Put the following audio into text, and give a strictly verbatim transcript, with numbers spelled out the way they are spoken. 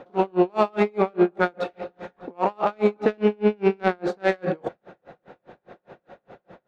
الله والفتح ورأيت الناس